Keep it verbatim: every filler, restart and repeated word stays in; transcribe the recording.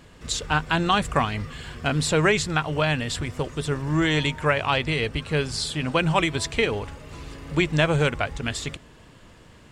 And knife crime. Um, so raising that awareness we thought was a really great idea because, you know, when Holly was killed, we'd never heard about domestic